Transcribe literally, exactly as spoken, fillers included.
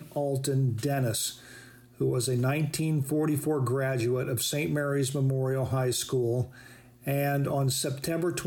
Alton Dennis, who was a nineteen forty-four graduate of Saint Mary's Memorial High School, and on September